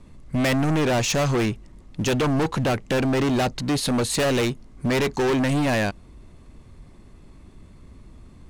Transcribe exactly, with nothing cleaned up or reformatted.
ਮੈਨੂੰ ਨਿਰਾਸ਼ਾ ਹੋਈ ਜਦੋਂ ਮੁੱਖ ਡਾਕਟਰ ਮੇਰੀ ਲੱਤ ਦੀ ਸਮੱਸਿਆ ਲਈ ਮੇਰੇ ਕੋਲ ਨਹੀਂ ਆਇਆ।